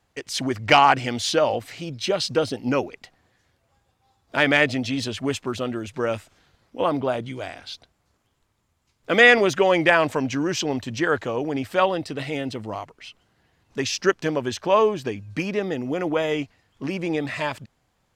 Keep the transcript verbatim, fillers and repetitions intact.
it's with God himself. He just doesn't know it. I imagine Jesus whispers under his breath, well, I'm glad you asked. A man was going down from Jerusalem to Jericho when he fell into the hands of robbers. They stripped him of his clothes, they beat him and went away, leaving him half dead.